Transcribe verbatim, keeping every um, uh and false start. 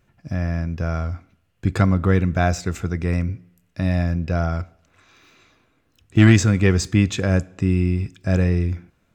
and uh, become a great ambassador for the game. And uh, he recently gave a speech at the at a